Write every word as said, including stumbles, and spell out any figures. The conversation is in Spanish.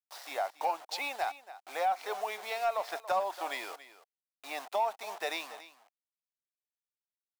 con China le hace muy bien a los Estados Unidos. Y en todo este interín,